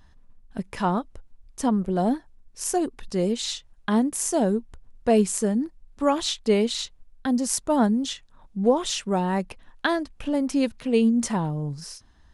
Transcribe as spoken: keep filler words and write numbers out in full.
a cup, tumbler, soap dish and soap, basin, brush dish and a sponge, wash rag and plenty of clean towels.